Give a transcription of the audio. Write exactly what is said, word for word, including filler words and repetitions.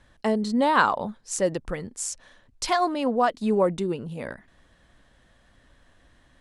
"And now," said the prince, "tell me what you are doing here."